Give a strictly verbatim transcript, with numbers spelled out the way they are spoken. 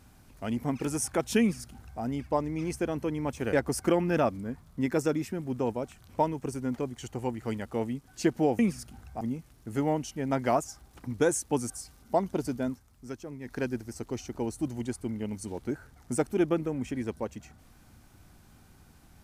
ani pan prezes Kaczyński, ani pan minister Antoni Macierewicz. Jako skromny radny nie kazaliśmy budować panu prezydentowi Krzysztofowi Chojniakowi ciepłowni, wyłącznie na gaz, bez pozycji. Pan prezydent zaciągnie kredyt w wysokości około stu dwudziestu milionów złotych, za który będą musieli zapłacić